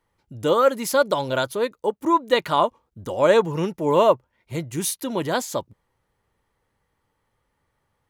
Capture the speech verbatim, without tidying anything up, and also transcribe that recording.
दर दिसा दोंगराचो एक अप्रूप देखाव दोळे भरून पळोवप हें ज्युस्त म्हज्या सपनांतलें एक सपन.